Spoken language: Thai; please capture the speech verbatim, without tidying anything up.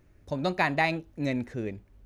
ผมต้องการได้เงินคืน